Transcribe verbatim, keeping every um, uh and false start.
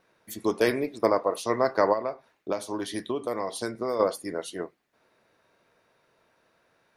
Psicotècnics de la persona que avala la sol·licitud en el centre de destinació.